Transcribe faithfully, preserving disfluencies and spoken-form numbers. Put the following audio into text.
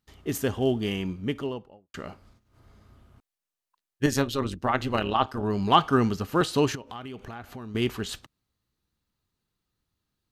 It's the whole game, Michelob Ultra. This episode is brought to you by Locker Room. Locker Room was the first social audio platform made for sports.